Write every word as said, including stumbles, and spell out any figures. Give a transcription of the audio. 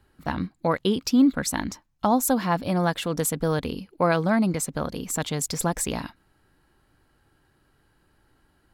of them, or eighteen percent, also have intellectual disability or a learning disability such as dyslexia.